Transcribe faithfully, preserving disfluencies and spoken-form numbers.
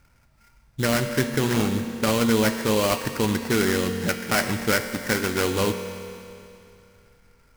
Non-crystalline, solid electro-optical materials have patent dress because of their low